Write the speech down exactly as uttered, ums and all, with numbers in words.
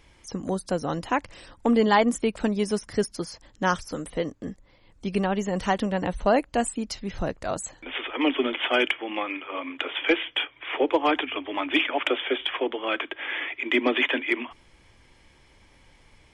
zum Ostersonntag, um den Leidensweg von Jesus Christus nachzuempfinden. Wie genau diese Enthaltung dann erfolgt, das sieht wie folgt aus. Es ist einmal so eine Zeit, wo man ähm, das Fest vorbereitet oder wo man sich auf das Fest vorbereitet, indem man sich dann eben